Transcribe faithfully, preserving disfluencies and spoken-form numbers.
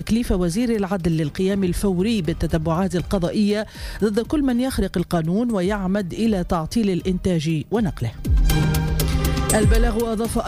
تكليف وزير العدل للقيام الفوري بالتتبعات القضائية ضد كل من يخرق القانون ويعمد إلى تعطيل الإنتاج ونقله. البلاغ أضاف